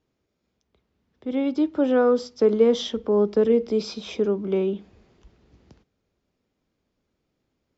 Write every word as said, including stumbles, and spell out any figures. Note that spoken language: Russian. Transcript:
переведи пожалуйста леше полторы тысячи рублей